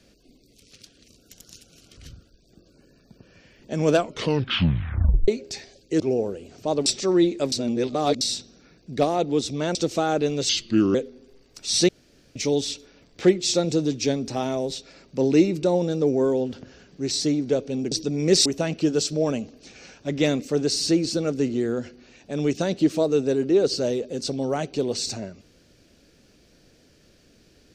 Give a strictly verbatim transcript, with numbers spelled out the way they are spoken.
And without conscience, great is glory. Father, mystery of sin, God was magnified in the Spirit, seen angels, preached unto the Gentiles, believed on in the world, received up into the mystery. We thank you this morning, again, for this season of the year. And we thank you, Father, that it is a, it's a miraculous time.